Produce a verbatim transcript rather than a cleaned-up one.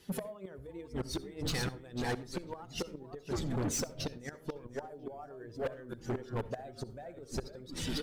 following our videos on the Serena channel, then uh, you've seen lots showing the difference between suction and airflow and why water is better than traditional bags or bagless systems.